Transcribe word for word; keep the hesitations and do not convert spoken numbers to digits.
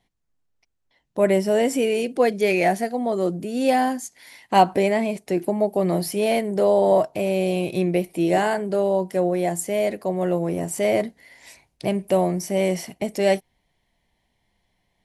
Por eso decidí, pues llegué hace como dos días, apenas estoy como conociendo, eh, investigando qué voy a hacer, cómo lo voy a hacer. Entonces, estoy aquí.